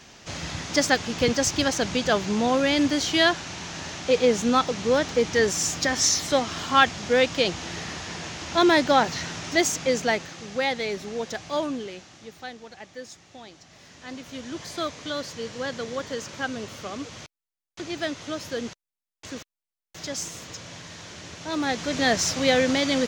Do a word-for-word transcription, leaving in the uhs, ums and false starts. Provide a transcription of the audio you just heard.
Just like you can just give us a bit of more rain this year. It is not good. It is just so heartbreaking. Oh my God, this is like where there is water only. You find water at this point. And if you look so closely where the water is coming from, even closer to just, oh my goodness, we are remaining with